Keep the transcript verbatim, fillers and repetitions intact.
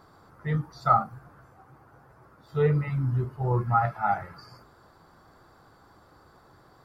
Pink sun, swimming before my eyes.